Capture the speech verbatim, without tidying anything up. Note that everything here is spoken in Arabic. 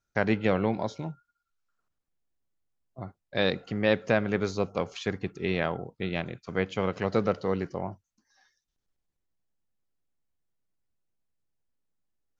خريج علوم اصلا؟ اه آه، كيميائي بتعمل ايه بالظبط، او في شركة ايه، او ايه يعني طبيعة شغلك لو تقدر تقول لي طبعا.